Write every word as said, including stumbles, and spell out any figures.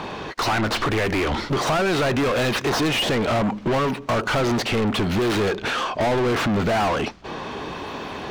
climate's pretty ideal. The climate is ideal, and it's, it's interesting. Um, one of our cousins came to visit all the way from the valley.